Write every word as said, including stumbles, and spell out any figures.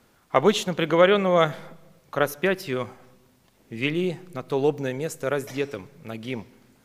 Обычно приговоренного к распятию вели на то лобное место раздетым, нагим,